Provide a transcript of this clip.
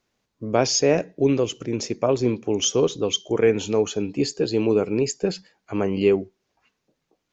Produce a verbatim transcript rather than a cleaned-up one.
Va ser un dels principals impulsors dels corrents noucentistes i modernistes a Manlleu.